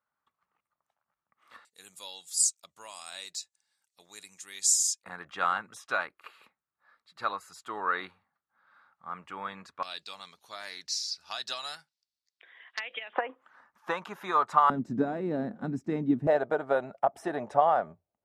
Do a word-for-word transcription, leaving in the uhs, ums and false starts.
It involves a bride, a wedding dress, and a giant mistake. To tell us the story, I'm joined by Donna McQuaid. Hi, Donna. Hi, Jesse. Thank you for your time today. I understand you've had a bit of an upsetting time.